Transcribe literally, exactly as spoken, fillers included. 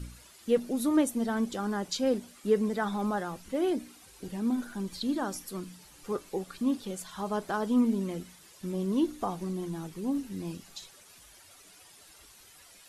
եւ ուզում ես նրան ճանաչել եւ նրա համար ապրել, ուրեմն խնդրիր Աստծուն, որ օգնի քեզ հավատարիմ լինել մենիկ պահ ունենալու մեջ։